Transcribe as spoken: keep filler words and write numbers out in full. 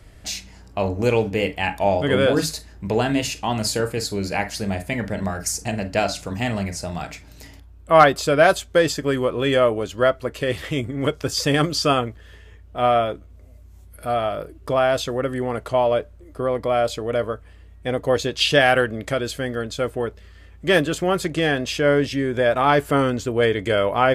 a little bit at all. Look the at worst blemish on the surface was actually my fingerprint marks and the dust from handling it so much. All right, so that's basically what Leo was replicating with the Samsung uh, uh, glass, or whatever you want to call it, Gorilla Glass or whatever. And of course it shattered and cut his finger and so forth. Again, just once again shows you that iPhone's the way to go.